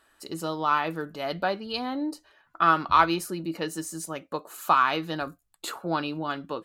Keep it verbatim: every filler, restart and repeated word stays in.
is alive or dead by the end. Um, obviously, because this is like book five in a twenty-one book